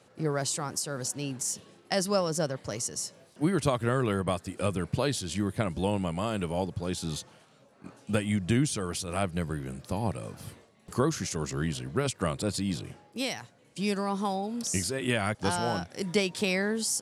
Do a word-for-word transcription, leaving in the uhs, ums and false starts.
your restaurant service needs, as well as other places. We were talking earlier about the other places. You were kind of blowing my mind of all the places that you do service that I've never even thought of. Grocery stores are easy. Restaurants, that's easy. Yeah. Funeral homes. Exactly. Yeah, that's uh, one. Daycares.